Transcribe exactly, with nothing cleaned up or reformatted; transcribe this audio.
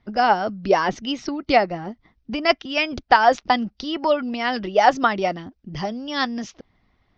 ಮಗಾ ಬ್ಯಾಸಗಿ ಸೂಟ್ಯಾಗ ದಿನಕ್ ಎಂಟ್ ತಾಸ್ ತನ್ ಕೀಬೋರ್ಡ್ ಮ್ಯಾಲ್ ರಿಯಾಜ್ ಮಾಡ್ಯಾನ, ಧನ್ಯ ಅನ್ನಸ್ತ.